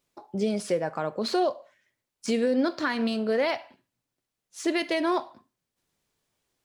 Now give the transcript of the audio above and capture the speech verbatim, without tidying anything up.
人生だからこそ、自分のタイミングで全ての